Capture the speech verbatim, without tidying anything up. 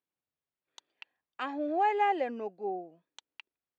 Ahuhɔe la le nogo.